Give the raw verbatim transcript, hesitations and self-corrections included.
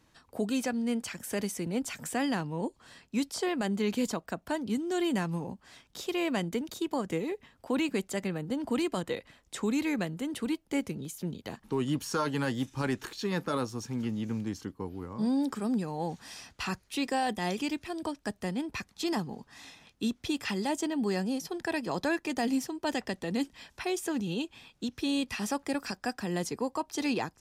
고기 잡는 작살에 쓰는 작살나무, 유출 만들기에 적합한 윷놀이나무, 키를 만든 키버들, 고리괴짝을 만든 고리버들, 조리를 만든 조리대 등이 있습니다. 또 잎사귀나 이파리 특징에 따라서 생긴 이름도 있을 거고요. 음, 그럼요. 박쥐가 날개를 편 것 같다는 박쥐나무, 잎이 갈라지는 모양이 손가락 여덟 개 달린 손바닥 같다는 팔손이, 잎이 다섯 개로 각각 갈라지고 껍질을 약